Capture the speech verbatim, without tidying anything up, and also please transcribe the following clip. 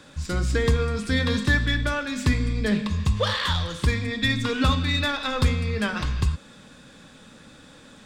So sailors still stepping on the scene. Wow, say this a loving I mean.